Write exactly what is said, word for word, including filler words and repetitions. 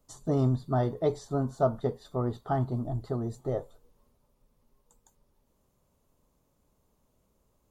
These themes made excellent subjects for his painting until his death.